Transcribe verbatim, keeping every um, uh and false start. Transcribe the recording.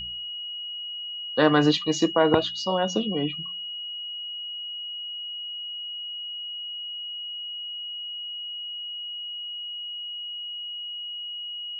É, mas as principais acho que são essas mesmo.